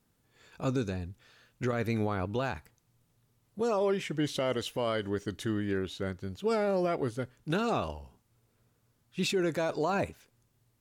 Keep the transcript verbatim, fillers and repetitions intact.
other than driving while black. Well, you should be satisfied with a two-year sentence. Well, that was a... No. She should have got life.